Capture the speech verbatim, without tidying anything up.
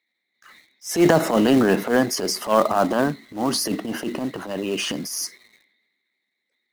See the following references for other, more significant variations.